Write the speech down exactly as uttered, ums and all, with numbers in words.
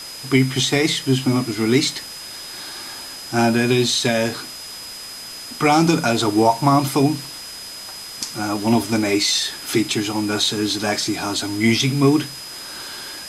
to be precise, was when it was released, and it is uh, branded as a Walkman phone. Uh, one of the nice features on this is it actually has a music mode.